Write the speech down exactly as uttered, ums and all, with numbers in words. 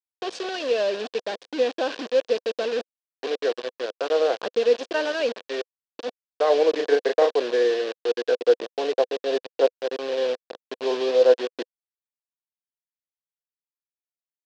Toți noi uh, implicați. George, te salut. Bună ziua, bună ziua. Da, da, da. Ați înregistrat la noi? Da, unul dintre spectacolele de teatru radiofonic a fost înregistrat în studiul radioactiv.